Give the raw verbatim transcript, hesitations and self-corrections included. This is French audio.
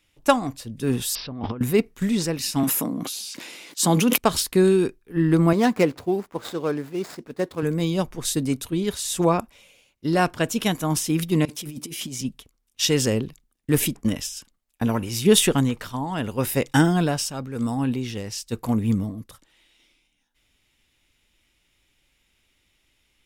tente de s'en relever, plus elle s'enfonce. Sans doute parce que le moyen qu'elle trouve pour se relever, c'est peut-être le meilleur pour se détruire, soit la pratique intensive d'une activité physique. Chez elle, le fitness. Alors les yeux sur un écran, elle refait inlassablement les gestes qu'on lui montre.